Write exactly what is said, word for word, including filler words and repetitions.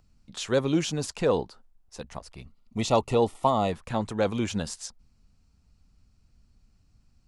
Each revolutionist killed, said Trotsky. We shall kill five counter-revolutionists.